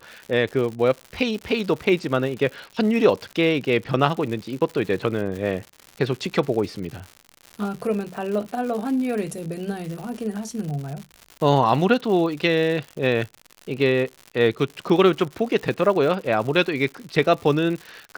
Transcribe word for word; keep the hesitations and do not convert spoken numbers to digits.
예, 그 뭐야 페이 페이도 페이지만은 이게 환율이 어떻게 이게 변화하고 있는지 이것도 이제 저는 예, 계속 지켜보고 있습니다. 아, 그러면 달러 달러 환율을 이제 맨날 이제 확인을 하시는 건가요? 어, 아무래도 이게 예, 이게 예, 그 그거를 좀 보게 되더라고요. 예, 아무래도 이게 그 제가 버는